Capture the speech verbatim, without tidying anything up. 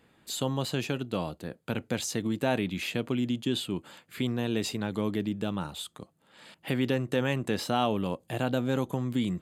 Sommo sacerdote per perseguitare i discepoli di Gesù fin nelle sinagoghe di Damasco. Evidentemente Saulo era davvero convinto